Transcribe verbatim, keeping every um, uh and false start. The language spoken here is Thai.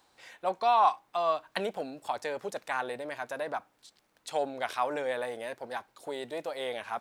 แล้วก็เอ่ออันนี้ผมขอเจอผู้จัดการเลยได้ไหมครับจะได้แบบชมกับเขาเลยอะไรอย่างเงี้ยผมอยากคุยด้วยตัวเองอะครับ